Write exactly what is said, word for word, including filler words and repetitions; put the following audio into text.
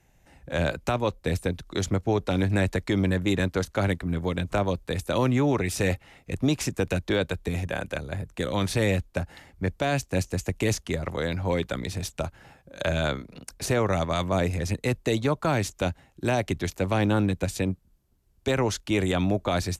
tavoitteista, jos me puhutaan nyt näitä kymmenen, viisitoista, kaksikymmentä vuoden tavoitteista, on juuri se, että miksi tätä työtä tehdään tällä hetkellä, on se, että me päästäisiin tästä keskiarvojen hoitamisesta ää, seuraavaan vaiheeseen, ettei jokaista lääkitystä vain anneta sen peruskirjan mukaisesti